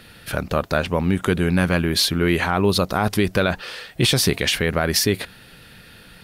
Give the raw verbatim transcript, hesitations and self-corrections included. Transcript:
fenntartásban működő nevelőszülői hálózat átvétele és a székesfehérvári szék